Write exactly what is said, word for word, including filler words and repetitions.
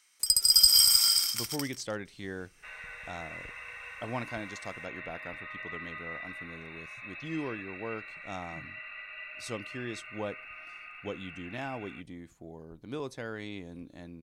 Before we get started here, uh, I want to kind of just talk about your background for people that maybe are unfamiliar with, with you or your work. Um, so I'm curious what what you do now, what you do for the military, and, and